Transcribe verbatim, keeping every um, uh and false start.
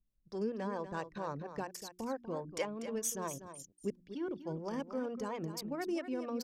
Blue Nile dot com have got sparkle down to a science with beautiful lab-grown diamonds worthy of your most